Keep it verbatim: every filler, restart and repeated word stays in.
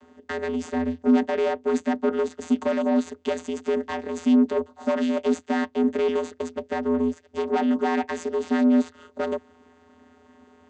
Analizar. Una tarea puesta por los psicólogos que asisten al recinto. Jorge está entre los espectadores. Llegó al lugar hace dos años, cuando